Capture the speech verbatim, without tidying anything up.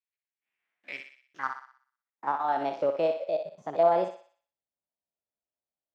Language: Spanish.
No, no, me equivoqué, eh, Santiago Badis